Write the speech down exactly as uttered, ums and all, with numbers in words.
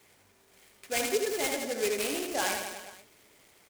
twenty percent of the remaining time